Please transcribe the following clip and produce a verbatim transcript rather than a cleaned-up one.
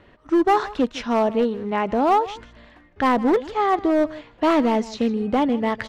روباه که چاره‌ای نداشت قبول کرد و بعد از شنیدن نقش